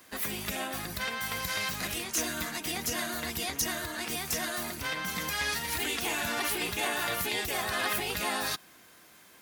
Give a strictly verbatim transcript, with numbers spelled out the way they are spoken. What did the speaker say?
Africa, Africa, Africa, Africa.